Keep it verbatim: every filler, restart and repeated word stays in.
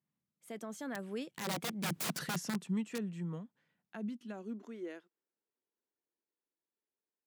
Cet ancien avoué, à la tête des toutes récentes mutuelles du Mans, habite la rue Bruyère.